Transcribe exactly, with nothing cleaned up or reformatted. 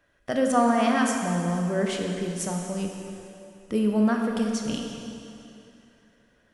That is all I ask, no longer, she repeated softly. That you will not forget me.